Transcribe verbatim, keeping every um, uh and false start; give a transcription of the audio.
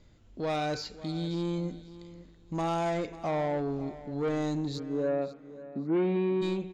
was in my own when the ring